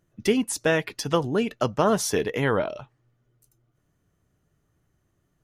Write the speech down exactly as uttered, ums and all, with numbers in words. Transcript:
dates back to the late Abbasid era.